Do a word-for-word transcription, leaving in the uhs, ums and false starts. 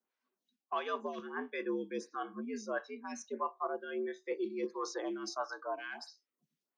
آیا واقعاً بده و بستان‌های ذاتی هست که با پارادایم فعلی توسعه ناسازگار است؟